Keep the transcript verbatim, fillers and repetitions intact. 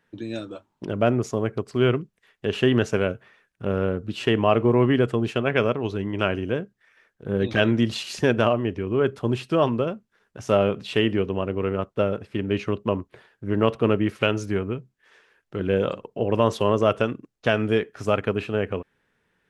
dünyada. Ya ben de sana katılıyorum. Ya şey mesela e, bir şey Margot Robbie ile tanışana kadar o zengin haliyle Hı e, hı. kendi ilişkisine devam ediyordu ve tanıştığı anda mesela şey diyordu Margot Robbie, hatta filmde hiç unutmam, "We're not gonna be friends" diyordu. Böyle oradan sonra zaten kendi kız arkadaşına yakaladı.